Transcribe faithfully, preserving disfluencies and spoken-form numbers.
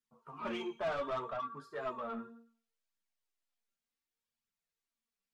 Pemerintah bang, kampusnya bang.